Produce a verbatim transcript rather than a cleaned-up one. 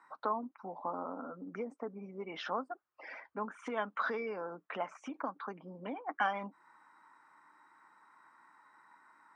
important pour, heu, bien stabiliser les choses. Donc c'est un prêt, heu, «classique» entre guillemets à int